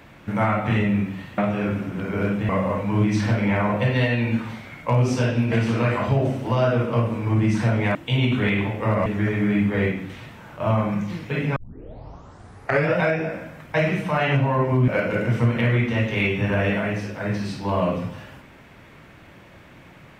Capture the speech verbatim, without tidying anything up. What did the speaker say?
Not being uh, the, the, the uh, movies coming out, and then all of a sudden there's like a whole flood of, of movies coming out. Any great, uh, really, really great. Um, but you know, I, I, I could find horror movies uh, from every decade that I, I, I just love.